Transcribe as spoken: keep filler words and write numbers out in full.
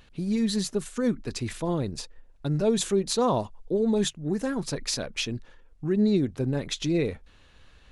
he uses the fruit that he finds, and those fruits are, almost without exception, renewed the next year.